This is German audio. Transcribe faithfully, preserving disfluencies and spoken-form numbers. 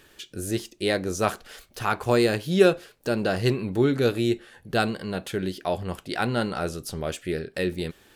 Sicht eher gesagt, Tag Heuer hier, dann da hinten Bulgari, dann natürlich auch noch die anderen, also zum Beispiel L W M